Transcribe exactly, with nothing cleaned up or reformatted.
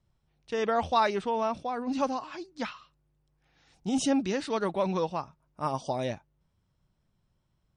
这边话一说完，华容叫道：“哎呀，您先别说这光棍话啊，皇爷。